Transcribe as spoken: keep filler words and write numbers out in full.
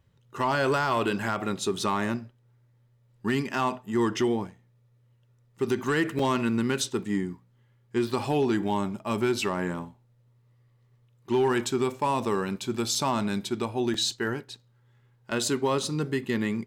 Cry aloud, inhabitants of Zion. Ring out your joy. For the great one in the midst of you is the Holy One of Israel. Glory to the Father, and to the Son, and to the Holy Spirit, as it was in the beginning,